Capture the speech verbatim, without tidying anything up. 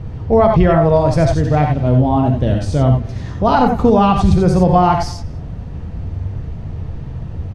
or up here on a little accessory bracket if I want it there. So a lot of cool options for this little box.